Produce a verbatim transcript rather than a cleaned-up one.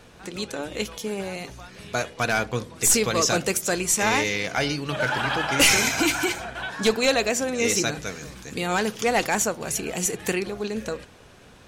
cartelito es que... Pa- para contextualizar. Sí, contextualizar. Eh, hay unos cartelitos que dicen... Yo cuido la casa de mi vecino. Exactamente. Mi mamá les cuida la casa, pues así, es terrible opulenta.